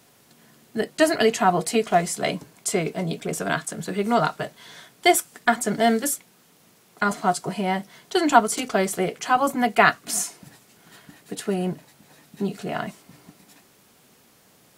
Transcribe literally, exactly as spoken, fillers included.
that doesn't really travel too closely to a nucleus of an atom, so if you ignore that bit. This atom, um, this alpha particle here, doesn't travel too closely, it travels in the gaps between nuclei.